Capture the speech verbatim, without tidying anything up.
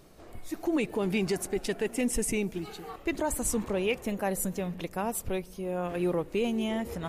Și cum îi convingeți pe cetățeni să se implice? Pentru asta sunt proiecte în care suntem implicați, proiecte europene,